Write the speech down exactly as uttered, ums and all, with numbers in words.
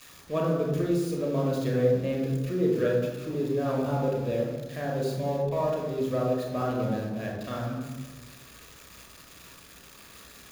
One of the priests of the monastery, named Friedrich, who is now abbot there, had a small part of these relics by him at that time.